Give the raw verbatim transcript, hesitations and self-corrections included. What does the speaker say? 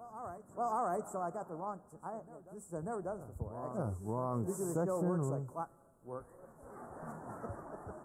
All right. Well, all right. So I got the wrong. T I, this is I've never done this before. Actually. Yeah, wrong Usually section. Usually the show works like clockwork.